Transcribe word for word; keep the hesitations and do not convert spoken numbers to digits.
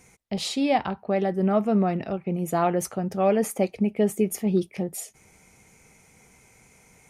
Aschia ha quella danovamein organisau las controllas tecnicas dils vehichels.